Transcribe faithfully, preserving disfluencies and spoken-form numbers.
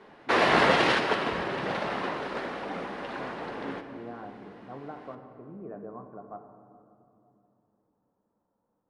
Da un lato anche mira, abbiamo anche la parte